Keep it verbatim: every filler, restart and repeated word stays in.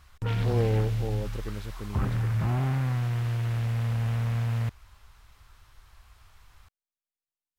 O, o otro que no sea peligroso.